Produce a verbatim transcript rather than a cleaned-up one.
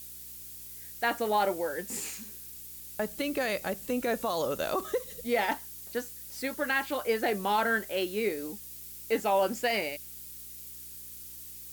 That's a lot of words. I think I, I think I follow, though. Yeah. Just Supernatural is a modern A U, is all I'm saying.